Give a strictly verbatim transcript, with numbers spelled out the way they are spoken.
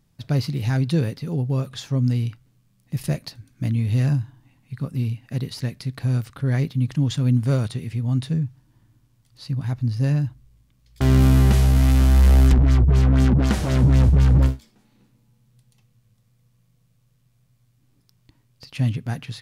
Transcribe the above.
That's basically how you do it. It all works from the effect menu here. You've got the edit selected, curve, create, and you can also invert it if you want to. See what happens there. To change it back, just